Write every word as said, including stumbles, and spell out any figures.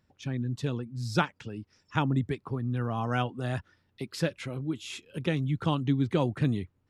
blockchain until exactly how many Bitcoin there are out there, et cetera, which, again, you can't do with gold, can you?